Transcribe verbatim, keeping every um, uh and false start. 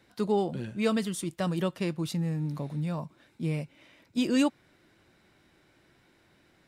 두고 네. 위험해질 수 있다 뭐 이렇게 보시는 거군요. 예, 이 의혹